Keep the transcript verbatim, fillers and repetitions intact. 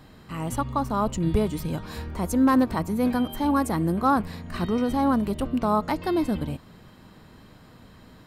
잘 섞어서 준비해주세요. 다진 마늘, 다진 생강 사용하지 않는 건 가루를 사용하는 게 조금 더 깔끔해서 그래요.